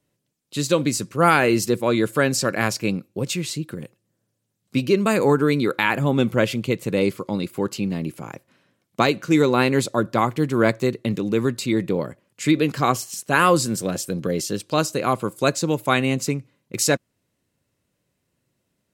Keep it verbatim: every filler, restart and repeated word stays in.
Just don't be surprised if all your friends start asking, what's your secret? Begin by ordering your at-home impression kit today for only fourteen ninety-five dollars. Bite Clear aligners are doctor-directed and delivered to your door. Treatment costs thousands less than braces, plus they offer flexible financing, except